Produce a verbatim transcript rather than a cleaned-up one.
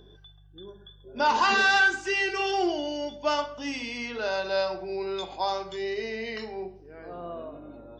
محاسنه فقيل له الحبيب